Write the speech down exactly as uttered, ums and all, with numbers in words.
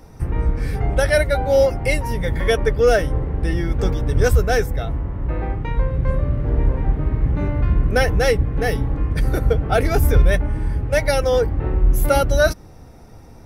なかなかこうエンジンがかかってこないっていう時って皆さんないですか？ないないないありますよね。なんかあのスタートダッシュ